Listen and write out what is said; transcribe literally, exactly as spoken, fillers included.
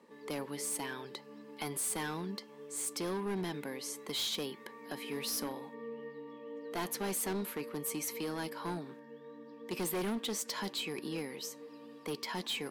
there was sound, and sound still remembers the shape of your soul. That's why some frequencies feel like home, because they don't just touch your ears, they touch your